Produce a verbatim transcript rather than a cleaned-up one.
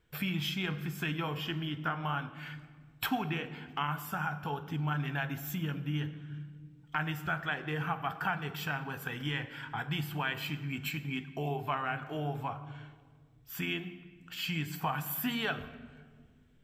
Feel shame if you say, yo, she meet a man today and sort out the man in the same day. And it's not like they have a connection where say, yeah, and this why she do it, she do it over and over. See, she's for sale.